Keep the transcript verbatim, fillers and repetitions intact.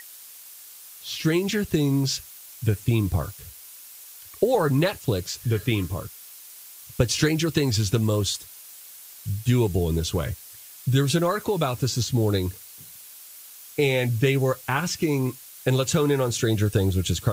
Stranger Things, the theme park. Or Netflix, the theme park. But Stranger Things is the most doable in this way. There was an article about this this morning, and they were asking, and let's hone in on Stranger Things, which is